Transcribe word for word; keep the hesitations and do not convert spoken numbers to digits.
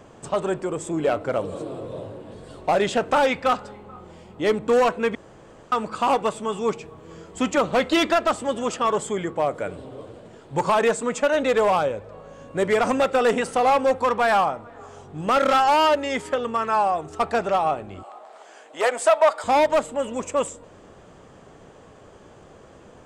हजरत रसूल अकरम और यह तय कत यम टोट नबी ख्वाबस मज वुच सह हकीकतस मज वुचान रसूल पाकन बुखारियस मज रिवायत नबी रहमत अलैहिस्सलाम कोर बयान मन रआनी फिल मनाम फकद रआनी यम सब ख्वाबस मज वुचुस